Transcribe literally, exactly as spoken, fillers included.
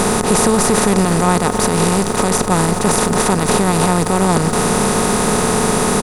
He saw Sir Ferdinand ride up, so he halted close by, just for the fun of hearing how he got on.